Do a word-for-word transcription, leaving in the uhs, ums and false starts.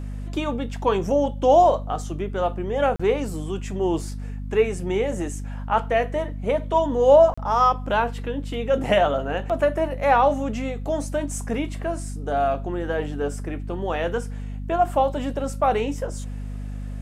Que o Bitcoin voltou a subir pela primeira vez nos últimos três meses, a Tether retomou a prática antiga dela, né? A Tether é alvo de constantes críticas da comunidade das criptomoedas pela falta de transparência